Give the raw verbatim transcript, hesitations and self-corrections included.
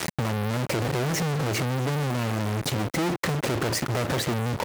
que la creencia en condiciones de la chivitica que va percibiendo